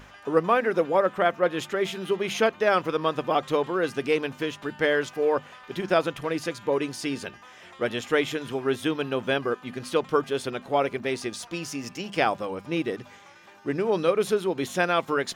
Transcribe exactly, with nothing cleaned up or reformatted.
A reminder that watercraft registrations will be shut down for the month of October as the Game and Fish prepares for the two thousand twenty-six boating season. Registrations will resume in November. You can still purchase an aquatic invasive species decal, though, if needed. Renewal notices will be sent out for